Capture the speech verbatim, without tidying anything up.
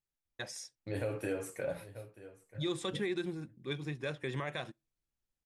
Meu Deus, cara. Meu Deus, E cara. eu só tirei dois mil e dez porque é de marcar.